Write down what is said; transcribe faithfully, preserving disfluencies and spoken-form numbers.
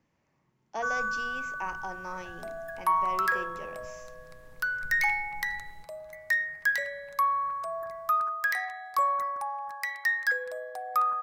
Allergies are annoying and very dangerous.